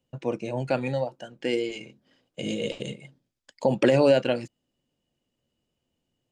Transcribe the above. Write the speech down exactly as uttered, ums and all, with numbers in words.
porque es un camino bastante eh, complejo de atravesar.